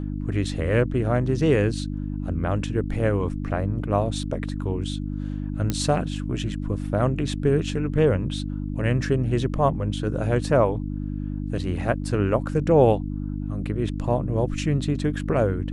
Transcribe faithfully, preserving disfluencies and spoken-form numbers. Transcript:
put his hair behind his ears, and mounted a pair of plain glass spectacles, and such was his profoundly spiritual appearance on entering his apartments at the hotel, that he had to lock the door and give his partner opportunity to explode.